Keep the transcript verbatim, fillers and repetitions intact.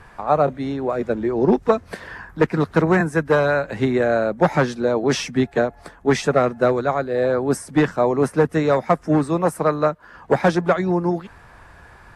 عربي وأيضا لأوروبا. لكن القروان زاد هي بوحجلة والشبيكة والشراردة والأعلى والسبيخة والوسلاتية وحفوز ونصر الله وحجب العيون.